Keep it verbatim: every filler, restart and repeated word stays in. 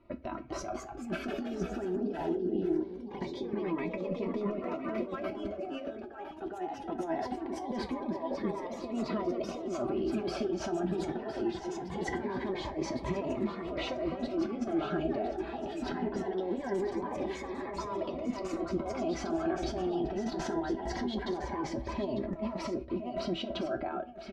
Put down. Stop, stop, stop. I can't remember. I can't think of it. Oh, go ahead. Oh, go ahead. Anytime you see someone who's really, who's coming from a place of pain, sure, there's a reason behind it. Sometimes in a movie or in real life, um, if it's bullying someone or saying things to someone that's coming from a place of pain, they have some, they have some shit to work out.